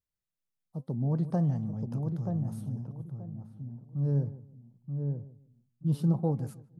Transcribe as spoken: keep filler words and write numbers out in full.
あと、モーリタニアにも行ったことありますね。ええ、ええ、西の方です。